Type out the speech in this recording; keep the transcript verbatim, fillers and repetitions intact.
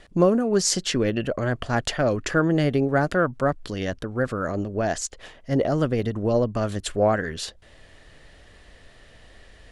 Mona was situated on a plateau terminating rather abruptly at the river on the west and elevated well above its waters.